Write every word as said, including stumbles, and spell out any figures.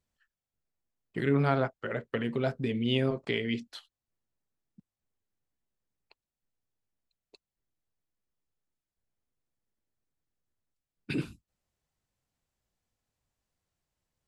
Yo creo que una de las peores películas de miedo que he visto.